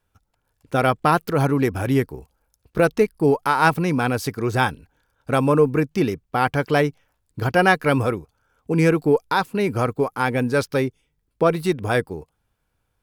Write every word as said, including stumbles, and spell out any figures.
तर पात्रहरूले भरिएको, प्रत्येकको आआफ्नै मानसिक रुझान र मनोवृत्तिले पाठकलाई घटनाक्रमहरू उनीहरूको आफ्नै घरको आँगन जस्तै परिचित भएको